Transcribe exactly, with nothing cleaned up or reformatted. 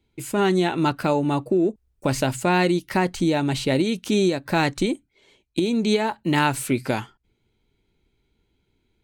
ifanya makao makuu kwa safari kati ya Mashariki ya Kati, India na Afrika.